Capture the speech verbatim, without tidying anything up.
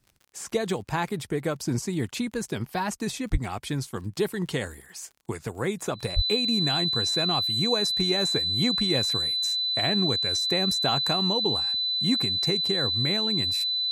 Schedule package pickups and see your cheapest and fastest shipping options from different carriers. With rates up to eighty-nine percent off U S P S and U P S rates. And with the Stamps dot com mobile app, you can take care of mailing and sh-